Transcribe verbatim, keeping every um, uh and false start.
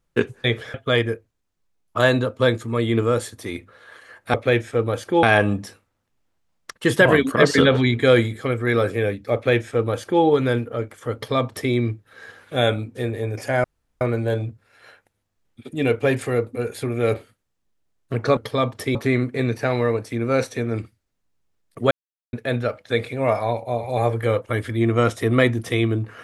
I played it. I ended up playing for my university. I played for my school, and just Oh, every every impressive. level you go, you kind of realize, you know, I played for my school, and then uh, for a club team, um, in in the town, and then you know played for a, a sort of a, a club club team team in the town where I went to university, and then went, ended up thinking, all right, I'll I'll I'll have a go at playing for the university, and made the team, and